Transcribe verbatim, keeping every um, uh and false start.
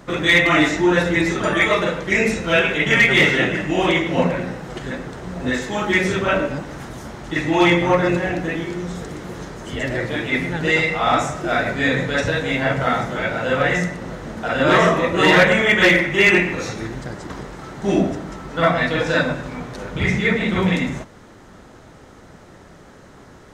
to grade one school as principal because the principal education is more important. The school principal is more important than the youth. Yes, actually, if they ask, uh, if they requested, we have transferred. Otherwise, otherwise, no, no, what do you mean by they requested? Who? No, actually, sir, please give me two minutes.